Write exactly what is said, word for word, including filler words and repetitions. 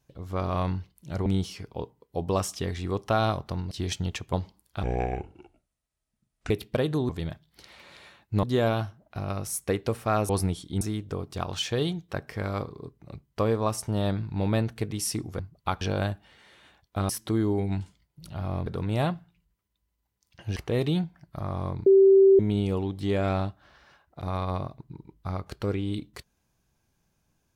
v rôznych oblastiach života, o tom tiež niečo po. Keď prejdú, vieme. No ľudia z tejto fázy rôznych inzí do ďalšej, tak to je vlastne moment, kedy si uvedomia, že existujú vedomia, že ktorí my ľudia, ktorí